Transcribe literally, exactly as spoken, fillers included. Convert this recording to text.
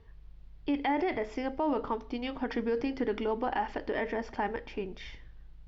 it added that Singapore will continue contributing to the global effort to address climate change